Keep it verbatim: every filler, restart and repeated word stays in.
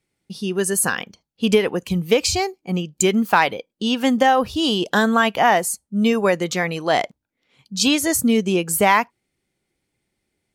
he was assigned. He did it with conviction and he didn't fight it, even though he, unlike us, knew where the journey led. Jesus knew the exact